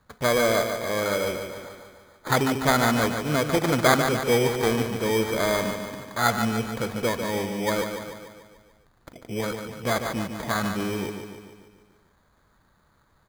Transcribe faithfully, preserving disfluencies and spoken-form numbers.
Kepala uh, how do you plan on, like, you know, taking advantage of those things and those um, avenues, because you don't know what what that you can do